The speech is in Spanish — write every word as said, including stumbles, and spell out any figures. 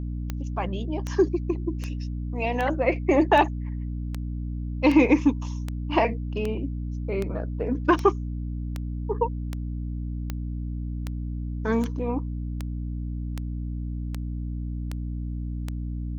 Es para niños. Yo no sé. Aquí estoy atento. Aquí.